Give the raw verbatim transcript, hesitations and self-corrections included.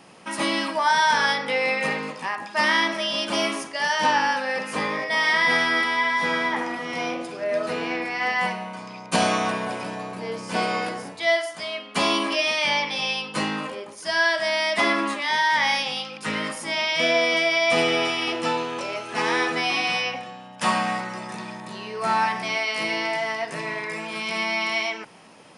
to wonder, I finally discovered tonight where we're at. This is just the beginning, it's all that I'm trying to say. If I may, you are never